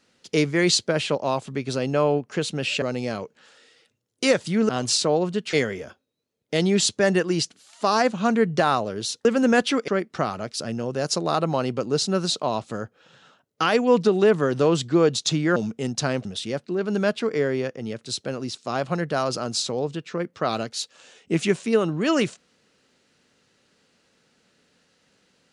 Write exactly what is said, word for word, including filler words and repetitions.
a very special offer because I know Christmas is running out. If you live on Soul of Detroit area and you spend at least five hundred dollars, live in the Metro Detroit products, I know that's a lot of money, but listen to this offer. I will deliver those goods to your home in time. So you have to live in the metro area and you have to spend at least five hundred dollars on Soul of Detroit products. If you're feeling really